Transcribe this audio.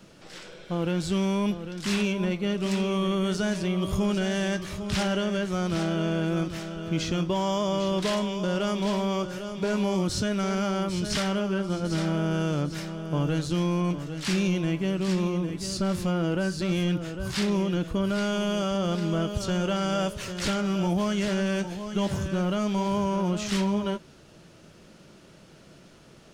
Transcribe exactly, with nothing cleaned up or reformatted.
آرزوم اینه که روز از این خونه پر بزنم، پیش بابام برم و به محسنم سر بزنم. آرزوم اینه که روز سفر از این خونه کنم، وقت رفتن موهای دخترم و شونه